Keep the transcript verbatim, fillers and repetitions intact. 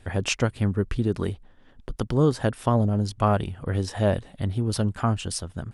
had struck him repeatedly, but the blows had fallen on his body or his head, and he was unconscious of them.